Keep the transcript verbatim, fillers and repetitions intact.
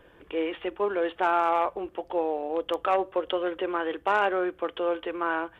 que este pueblo está un poco tocado por todo el tema del paro y por todo el tema